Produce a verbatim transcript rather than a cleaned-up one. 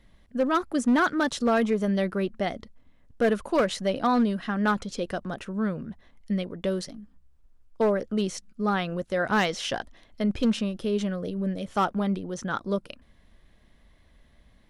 The rock was not much larger than their great bed, but of course they all knew how not to take up much room, and they were dozing. Or at least lying with their eyes shut, and pinching occasionally when they thought Wendy was not looking.